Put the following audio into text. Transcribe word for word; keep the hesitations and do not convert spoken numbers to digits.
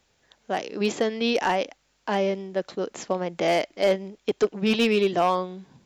like recently I ironed the clothes for my dad and it took really really long